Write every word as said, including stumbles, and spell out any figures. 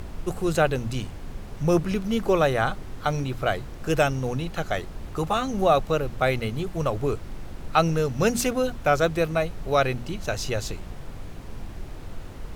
दुखु जादों दि मोब्लिबनि गलाया आंनिफ्राय गोदान न'नि थाखाय गोबां मुवाफोर बायनायनि उनावबो आंनो मोनसेबो दाजाबदेरनाय वारेन्टी जासियासै।